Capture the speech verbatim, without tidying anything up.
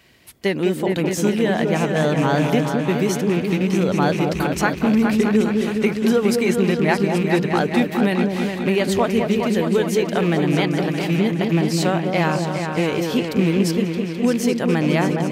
den udfordring tidligere, at jeg har været meget lidt bevidst om min kvindelighed og meget lidt kontakt med min kvindelighed. Det lyder måske sådan lidt mærkeligt, fordi det er meget dybt, men, men jeg tror, det er vigtigt, at uanset om man er mand eller kvinde, at man så er øh, et helt menneske, uanset om man er